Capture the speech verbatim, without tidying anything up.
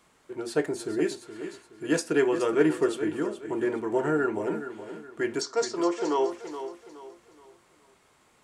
In the second series, so yesterday was our very first video on day number one hundred one. We discussed the notion of